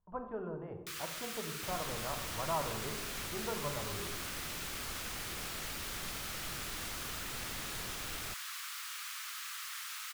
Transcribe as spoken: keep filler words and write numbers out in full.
ప్రపంచంలోనే అత్యంత విస్తారమైన వన అడవులు సుందర్బన్ అడవులు.